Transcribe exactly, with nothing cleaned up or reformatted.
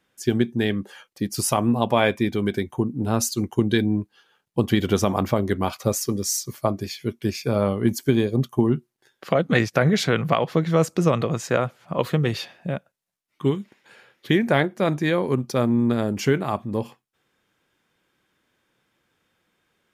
hier mitnehmen. Die Zusammenarbeit, die du mit den Kunden hast und Kundinnen und wie du das am Anfang gemacht hast. Und das fand ich wirklich äh, inspirierend, cool. Freut mich, Dankeschön. War auch wirklich was Besonderes, ja, auch für mich. Ja. Cool. Vielen Dank an dir und dann äh, einen schönen Abend noch.